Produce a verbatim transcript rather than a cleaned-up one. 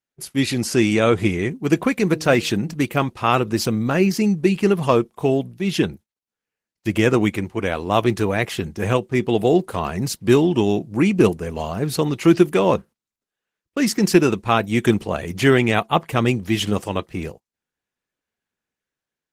Vision C E O here with a quick invitation to become part of this amazing beacon of hope called Vision. Together we can put our love into action to help people of all kinds build or rebuild their lives on the truth of God. Please consider the part you can play during our upcoming Vision-a-thon appeal.